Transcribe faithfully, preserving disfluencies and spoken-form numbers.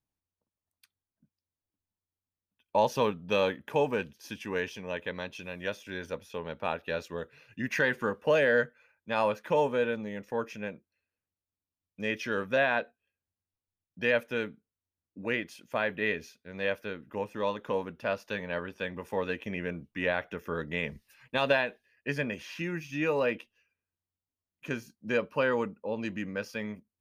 Also, the COVID situation, like I mentioned on yesterday's episode of my podcast, where you trade for a player, now with COVID and the unfortunate nature of that, they have to wait five days and they have to go through all the COVID testing and everything before they can even be active for a game. Now, that isn't a huge deal, like, because the player would only be missing